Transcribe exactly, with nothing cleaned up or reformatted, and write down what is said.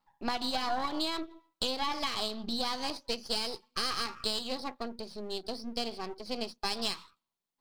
María Onia era la enviada especial a aquellos acontecimientos interesantes en España.